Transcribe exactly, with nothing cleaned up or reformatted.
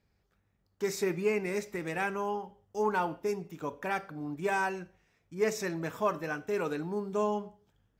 que se viene este verano un auténtico crack mundial y es el mejor delantero del mundo,